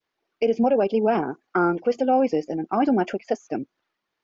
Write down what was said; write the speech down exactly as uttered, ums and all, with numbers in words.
It is moderately rare, and crystallizes in an isometric system.